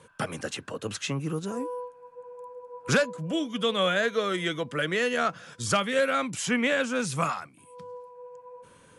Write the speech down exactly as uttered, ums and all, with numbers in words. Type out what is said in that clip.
Pamiętacie potop z Księgi Rodzaju? Rzekł Bóg do Noego i jego plemienia: zawieram przymierze z wami.